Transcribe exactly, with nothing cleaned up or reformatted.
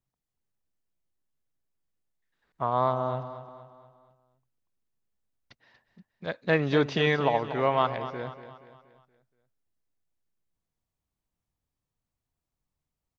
啊，那那你就听老歌吗？还是